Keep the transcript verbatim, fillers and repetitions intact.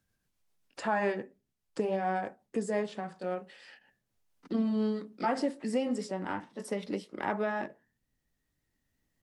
Teil der Gesellschaft dort. Mm, Manche sehen sich danach tatsächlich, aber